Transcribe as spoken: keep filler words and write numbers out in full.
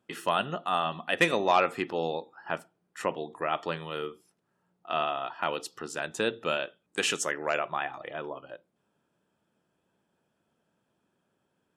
fun. Um, I think a lot of people have trouble grappling with uh, how it's presented, but this shit's like right up my alley. I love it.